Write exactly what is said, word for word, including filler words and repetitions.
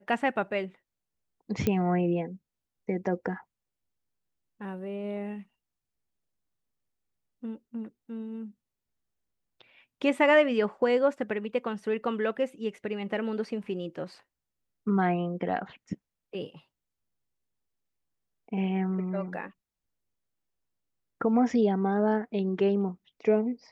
Casa de Papel. Sí, muy bien. Te toca. A ver. Mm, mm, mm. ¿Qué saga de videojuegos te permite construir con bloques y experimentar mundos infinitos? Minecraft. Sí, te Em, toca. ¿Cómo se llamaba en Game of Thrones